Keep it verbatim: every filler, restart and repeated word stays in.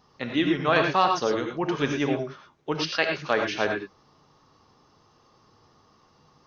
indem ihm neue Fahrzeuge, Motorisierung und Strecken freigeschaltet